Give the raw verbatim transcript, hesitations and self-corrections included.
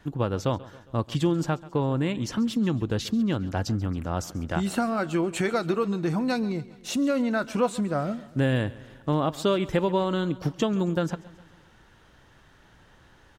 선고받아서 어, 기존 사건의 이 삼십 년보다 십 년 낮은 형이 나왔습니다. 이상하죠. 죄가 늘었는데 형량이 십 년이나 줄었습니다. 네, 어, 앞서 이 대법원은 국정농단 사건